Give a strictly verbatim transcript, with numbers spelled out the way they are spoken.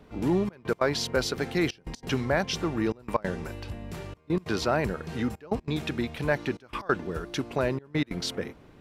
room and device specifications to match the real environment. In Designer, you don't need to be connected to hardware to plan your meeting space.